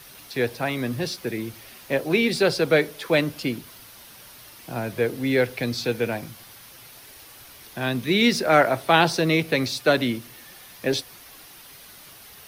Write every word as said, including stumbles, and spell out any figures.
to a time in history, it leaves us about twenty uh, that we are considering. And these are a fascinating study. It's